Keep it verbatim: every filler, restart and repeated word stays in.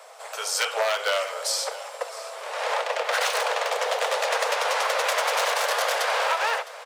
to zip line down this.